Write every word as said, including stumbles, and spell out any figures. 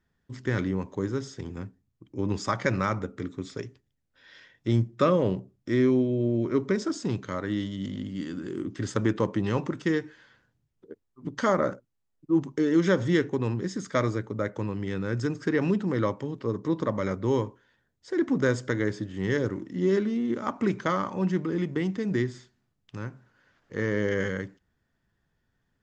Tem ali uma coisa assim, né? Ou não saca nada, pelo que eu sei. Então, eu, eu penso assim, cara, e eu queria saber a tua opinião, porque, cara, eu, eu já vi econom... esses caras eco- da economia, né, dizendo que seria muito melhor para o trabalhador se ele pudesse pegar esse dinheiro e ele aplicar onde ele bem entendesse, né? É,